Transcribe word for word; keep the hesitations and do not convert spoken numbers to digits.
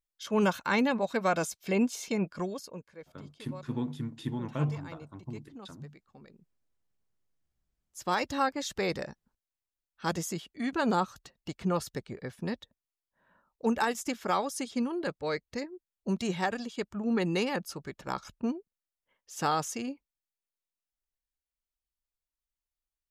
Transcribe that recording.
Schon nach einer Woche war das Pflänzchen groß und kräftig geworden und hatte eine dicke Knospe bekommen. Zwei Tage später hatte sich über Nacht die Knospe geöffnet, und als die Frau sich hinunterbeugte, um die herrliche Blume näher zu betrachten, sah sie,